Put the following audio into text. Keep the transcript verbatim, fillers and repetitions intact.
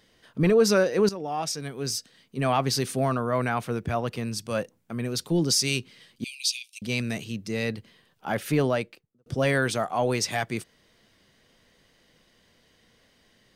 I mean, it was a it was a loss, and it was, you know, obviously four in a row now for the Pelicans. But I mean, it was cool to see Jonas have the game that he did. I feel like the players are always happy.